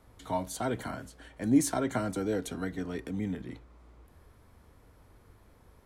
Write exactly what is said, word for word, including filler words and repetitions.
called cytokines, and these cytokines are there to regulate immunity.